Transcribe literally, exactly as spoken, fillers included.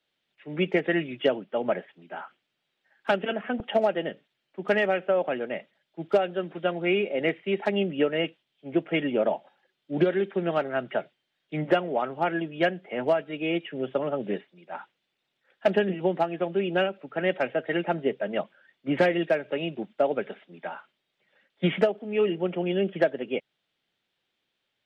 준비태세를 유지하고 있다고 말했습니다. 한편 한국 청와대는 북한의 발사와 관련해 국가안전보장회의 엔에스씨 상임위원회 긴급회의를 열어 우려를 표명하는 한편 긴장 완화를 위한 대화 재개의 중요성을 강조했습니다. 한편 일본 방위성도 이날 북한의 발사체를 탐지했다며 미사일일 가능성이 높다고 밝혔습니다. 기시다 후미오 일본 총리는 기자들에게